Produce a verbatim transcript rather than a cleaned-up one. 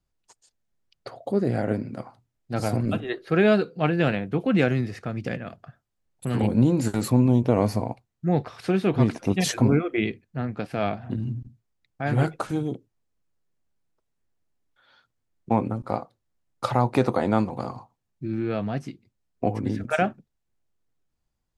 どこでやるんだ。だから、マジそん、で、それはあれだよね。どこでやるんですかみたいな。このに、そう、人数そんなにいたらさ、もうかそれぞれ無理だと、確定しないとしかも、土曜日、なんかさ、うん、予早く、約、もうなんか、カラオケとかになるのかな。うわ、マジ。最初から最初から